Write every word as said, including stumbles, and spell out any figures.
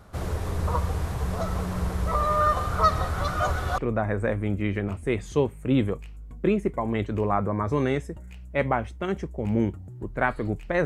O da reserva indígena ser sofrível, principalmente do lado amazonense, é bastante comum o tráfego pesado